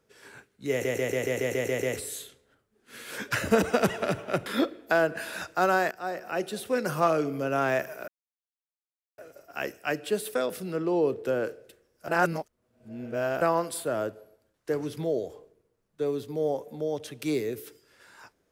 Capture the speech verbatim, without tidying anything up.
Yes. and and I, I, I just went home and I, I I just felt from the Lord that I had not answered. There was more. There was more more to give.